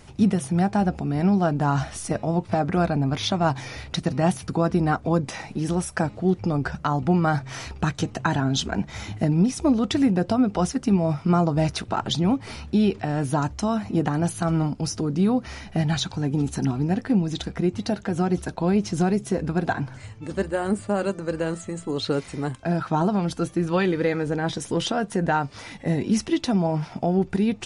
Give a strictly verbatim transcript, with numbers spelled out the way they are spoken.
i da sam ja tada pomenula da se ovog februara navršava četrdeset godina od izlaska kultnog albuma Paket aranžman. Mi smo odlučili da tome posvetimo malo veću pažnju i zato je danas sa mnom u studiju naša koleginica novinarka i muzička kritičarka Zorica Kojić. Zorice, dobar dan. Dobar dan, Sara, dobar dan svim slušalcima. Hvala vam što ste izdvojili vreme za naše slušalce da ispričamo ovu priču